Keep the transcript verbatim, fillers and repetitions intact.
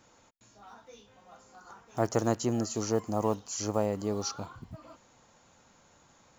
альтернативный сюжет народ живая девушка